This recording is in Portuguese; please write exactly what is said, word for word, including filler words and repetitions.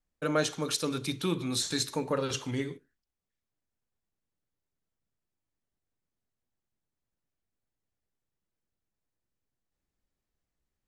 Era mais que uma questão de atitude, não sei se tu concordas comigo.